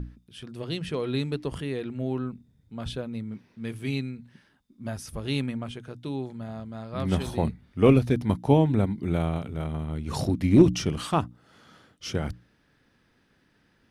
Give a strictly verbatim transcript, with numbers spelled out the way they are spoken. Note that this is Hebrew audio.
של דברים שעולים בתוכי אל מול מה שאני מבין מהספרים, ממה שכתוב, מה, מהרב נכון. שלי. נכון, לא לתת מקום ל, ל, לייחודיות שלך, שאת